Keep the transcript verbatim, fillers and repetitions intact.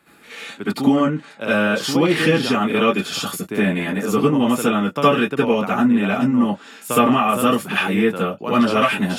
بتكون آه شوي خارجة عن إرادة الشخص التاني. يعني إذا غنوة مثلا اضطرت تبعد عني لأنه صار معها ظرف بحياتها وأنا جرحني